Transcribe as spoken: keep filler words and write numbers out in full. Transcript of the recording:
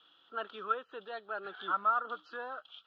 আপনার কি হয়েছে দেখবা নাকি? আমার হচ্ছে